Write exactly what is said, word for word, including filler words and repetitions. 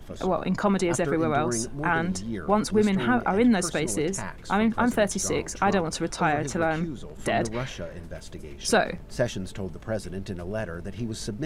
well, in comedy as everywhere else. And once women ha are in those spaces, I'm, I'm thirty-six, I don't want to retire until I'm dead. So, Sessions told the president in a letter that he was submitting